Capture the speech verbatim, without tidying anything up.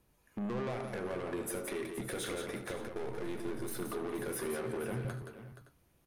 Nola ebalua ditzake ikasgelatik kanpo egiten dituzuen komunikazio jarduerak?